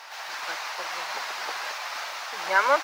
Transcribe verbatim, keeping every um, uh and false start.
Vediamo.